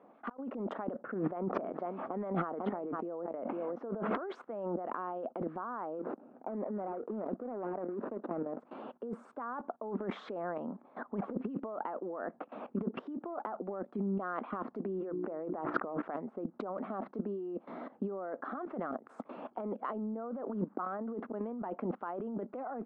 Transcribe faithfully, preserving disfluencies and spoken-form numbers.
how we can try to prevent it, and then how to try to deal with it. So the first thing that I advise, and, and that I, you know, I did a lot of research on this, is stop oversharing with the people at work. The people at work do not have to be your very best girlfriends. They don't have to be your confidants. And I know that we bond with women by confiding, but there are